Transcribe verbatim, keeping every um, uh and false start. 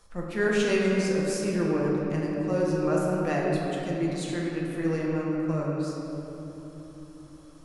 Procure shavings of cedar wood and enclose in muslin bags which can be distributed freely among the clothes.